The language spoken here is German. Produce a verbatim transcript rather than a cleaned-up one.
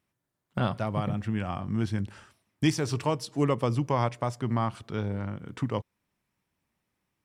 Ja, da war okay. dann schon wieder ein bisschen. Nichtsdestotrotz, Urlaub war super, hat Spaß gemacht, äh, tut auch